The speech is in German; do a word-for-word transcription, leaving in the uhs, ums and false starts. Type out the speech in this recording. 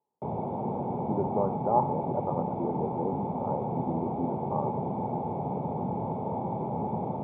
Sie beschleunigen daher die Apparatur in derselben Zeit, wie sie mit ihnen fahren.